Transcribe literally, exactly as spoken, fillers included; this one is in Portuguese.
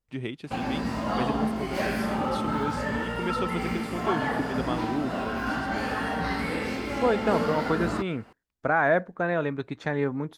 de hate, assim, bem, mas ele não ficou muito sumiu assim e começou a fazer aqueles conteúdos de comida maluca, essas coisas. Pô, então, foi uma coisa assim, pra época, né, eu lembro que tinha ali muitos